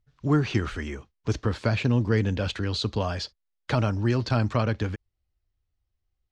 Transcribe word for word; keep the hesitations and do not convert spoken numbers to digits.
We're here for you with professional-grade industrial supplies. Count on real-time product availability.